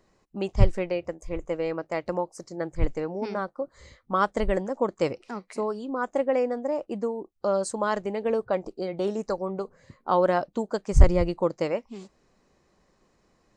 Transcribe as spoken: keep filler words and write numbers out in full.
ಮಿಥೈಲ್ಫೆಡೇಟ್ ಅಂತ ಹೇಳ್ತೇವೆ, ಮತ್ತೆ ಅಟಮೋಕ್ಸಿಟಿನ್ ಅಂತ ಹೇಳ್ತೇವೆ, ಮೂರ್ನಾಲ್ಕು ಮಾತ್ರೆಗಳನ್ನ ಕೊಡ್ತೇವೆ. ಸೊ ಈ ಮಾತ್ರೆಗಳೇನಂದ್ರೆ ಇದು ಸುಮಾರು ದಿನಗಳು ಕಂಟಿ ಡೈಲಿ ತಗೊಂಡು ಅವರ ತೂಕಕ್ಕೆ ಸರಿಯಾಗಿ ಕೊಡ್ತೇವೆ.